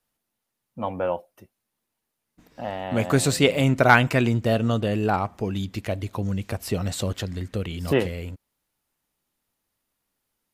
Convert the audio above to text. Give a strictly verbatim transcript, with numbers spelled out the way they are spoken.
non Belotti. Eh... Beh, questo si entra anche all'interno della politica di comunicazione social del Torino, sì. che